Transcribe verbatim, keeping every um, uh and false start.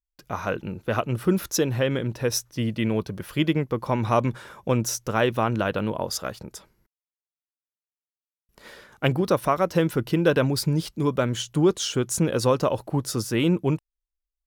erhalten. Wir hatten fünfzehn Helme im Test, die die Note befriedigend bekommen haben, und drei waren leider nur ausreichend. Ein guter Fahrradhelm für Kinder, der muss nicht nur beim Sturz schützen, er sollte auch gut zu sehen und